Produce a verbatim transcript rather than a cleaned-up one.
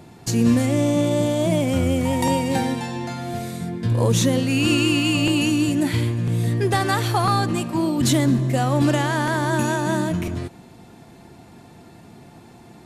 Si me poželim da na hodnik uđem kao mrak.